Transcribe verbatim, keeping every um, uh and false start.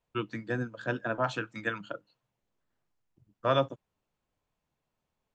البتنجان المخلل، انا بعشق البتنجان المخلل. سلطه.